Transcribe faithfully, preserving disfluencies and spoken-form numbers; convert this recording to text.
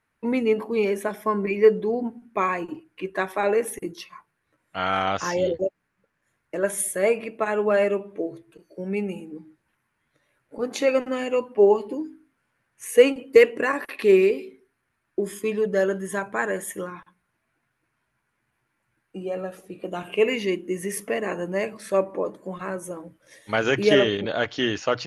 O menino conhece a família do pai, que está falecido já. Ah, Aí sim. ela, ela segue para o aeroporto com o menino. Quando chega no aeroporto, sem ter para quê, o filho dela desaparece lá. E ela fica daquele jeito, desesperada, né? Só pode, com razão. Mas aqui, ela... aqui, só te